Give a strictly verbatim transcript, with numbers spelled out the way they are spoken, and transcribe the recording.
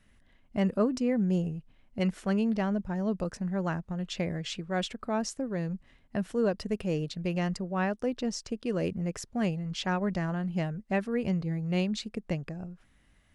And oh dear me, and flinging down the pile of books in her lap on a chair, she rushed across the room and flew up to the cage and began to wildly gesticulate and explain and shower down on him every endearing name she could think of.